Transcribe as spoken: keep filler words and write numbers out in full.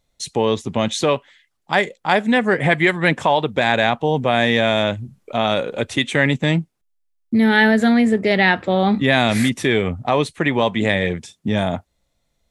spoils the bunch. So I, I've never, have you ever been called a bad apple by uh, uh, a teacher or anything? No, I was always a good apple. Yeah, me too. I was pretty well behaved. Yeah.